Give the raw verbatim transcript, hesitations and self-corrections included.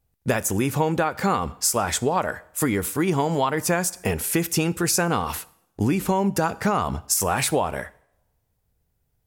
That's leafhome.com slash water for your free home water test and fifteen percent off. leafhome.com slash water.